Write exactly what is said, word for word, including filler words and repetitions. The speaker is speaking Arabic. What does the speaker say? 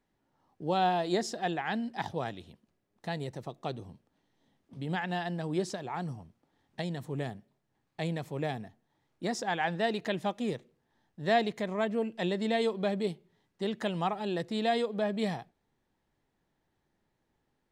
ويسأل عن أحوالهم، كان يتفقدهم، بمعنى أنه يسأل عنهم، أين فلان؟ أين فلانة؟ يسأل عن ذلك الفقير، ذلك الرجل الذي لا يؤبه به، تلك المرأة التي لا يؤبه بها.